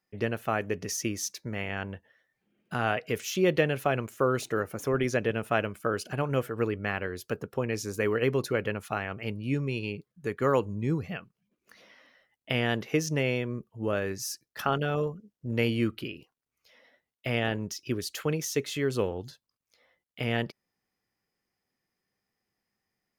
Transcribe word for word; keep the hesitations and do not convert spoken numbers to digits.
identified the deceased man. Uh, if she identified him first or if authorities identified him first, I don't know if it really matters. But the point is, is they were able to identify him, and Yumi, the girl, knew him. And his name was Kano Neyuki. And he was twenty-six years old. And